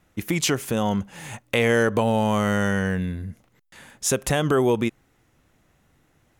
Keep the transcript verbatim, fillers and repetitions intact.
the feature film Airborne. September will be